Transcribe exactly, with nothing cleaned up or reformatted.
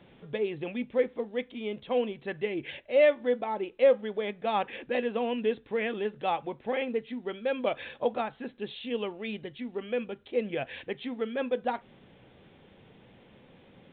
Bays, and we pray for Ricky and Tony today. Everybody, everywhere, God, that is on this prayer list, God. We're praying that you remember, oh God, Sister Sheila Reed, that you remember Kenya, that you remember Doctor